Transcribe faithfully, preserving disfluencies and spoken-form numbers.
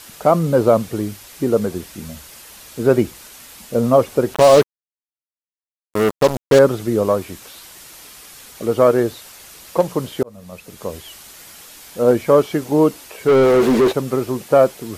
camp més ampli i la medicina. És a dir, el nostre cos som éssers biològics. Aleshores, com funciona el nostre cos? Això ha sigut, eh, diguéssim, resultat, ho